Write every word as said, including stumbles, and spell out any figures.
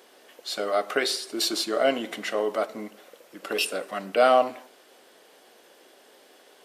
So I press, this is your only control button, you press that one down,